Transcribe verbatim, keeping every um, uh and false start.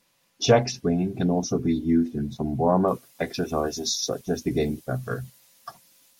Check swinging can also be used in some warm-up exercises such as the game pepper.